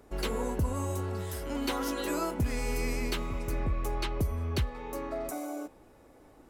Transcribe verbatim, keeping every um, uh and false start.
Можно любить.